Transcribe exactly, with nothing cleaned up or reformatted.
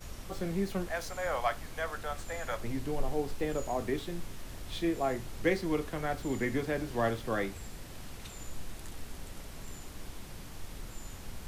And he's from S N L, like he's never done stand-up, and he's doing a whole stand-up audition shit. Like basically what it's come out to is they just had this writer strike.